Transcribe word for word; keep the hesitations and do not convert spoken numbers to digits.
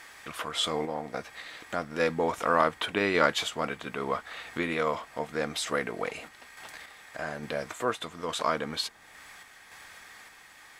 for so long that now that they both arrived today, I just wanted to do a video of them straight away. And uh, the first of those items